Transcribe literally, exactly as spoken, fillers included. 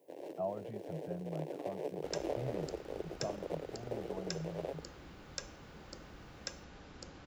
Allergies have been my constant companion, with some completely enjoying the music.